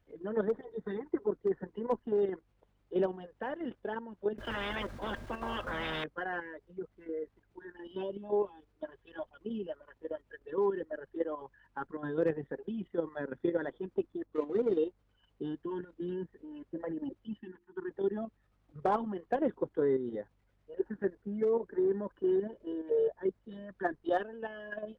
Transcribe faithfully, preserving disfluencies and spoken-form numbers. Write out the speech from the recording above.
no nos deja indiferente porque sentimos que el aumentar el tramo puede traer el costo eh, para aquellos que circulan a diario. Me refiero a familias, me refiero a emprendedores, me refiero a proveedores de servicios, me refiero a la gente que provee eh, todo lo que es eh, tema alimenticio en nuestro territorio. Va a aumentar el costo de vida. En ese sentido, creemos que eh, hay que plantear la